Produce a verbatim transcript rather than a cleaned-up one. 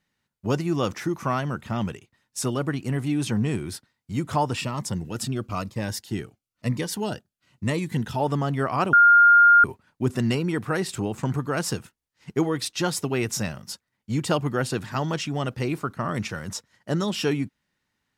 Whether you love true crime or comedy, celebrity interviews or news, you call the shots on what's in your podcast queue. And guess what? Now you can call them on your auto with the Name Your Price tool from Progressive. It works just the way it sounds. You tell Progressive how much you want to pay for car insurance, and they'll show you.